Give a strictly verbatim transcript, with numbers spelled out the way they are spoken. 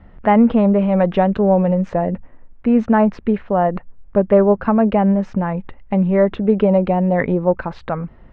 Then came to him a gentlewoman and said, These knights be fled, but they will come again this night, and here to begin again their evil custom.